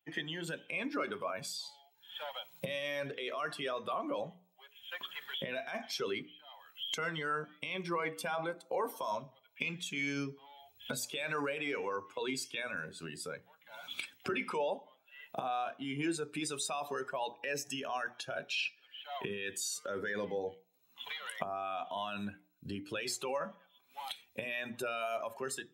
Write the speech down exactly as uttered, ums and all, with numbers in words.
You can use an Android device and a R T L dongle and actually turn your Android tablet or phone into a scanner radio or police scanner, as we say. Pretty cool. Uh, you use a piece of software called S D R Touch. It's available uh, on the Play Store. And uh, of course, it